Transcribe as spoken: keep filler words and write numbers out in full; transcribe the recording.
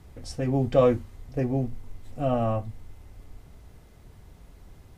So they will do. They will uh,